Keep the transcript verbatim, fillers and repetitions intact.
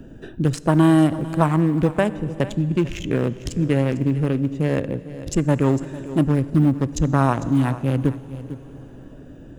dostane k vám do péče. Stačí, když přijde, když ho rodiče přivedou, nebo je k němu potřeba nějaké do